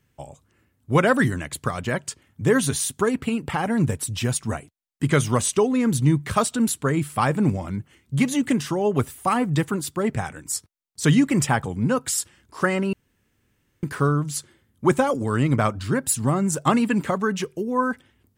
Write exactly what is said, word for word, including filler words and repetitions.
Whatever your next project, there's a spray paint pattern that's just right. Because Rust-Oleum's new Custom Spray five in one gives you control with five different spray patterns. So you can tackle nooks, crannies, and curves without worrying about drips, runs, uneven coverage, or